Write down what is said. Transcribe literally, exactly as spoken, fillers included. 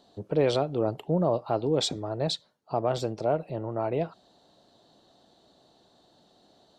empresa durant una a dues setmanes abans d'entrar en una àrea.